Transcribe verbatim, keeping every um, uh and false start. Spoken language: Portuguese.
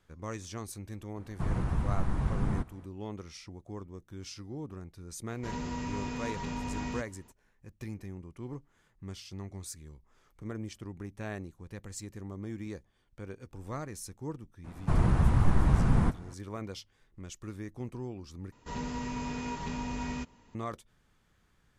Boris Johnson tentou ontem ver aprovado no Parlamento de Londres o acordo a que chegou durante a semana com a União Europeia para fazer o Brexit a trinta e um de outubro, mas não conseguiu. O primeiro-ministro britânico até parecia ter uma maioria para aprovar esse acordo, que evita a entre as Irlandas, mas prevê controlos de mercado norte.